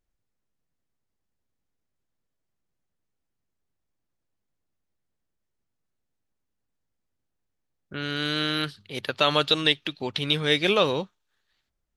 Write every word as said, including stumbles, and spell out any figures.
উম এটা তো আমার জন্য একটু কঠিনই হয়ে গেল।